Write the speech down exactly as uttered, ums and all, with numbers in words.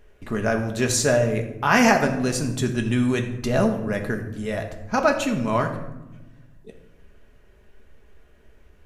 I will just say, I haven't listened to the new Adele record yet. How about you, Mark?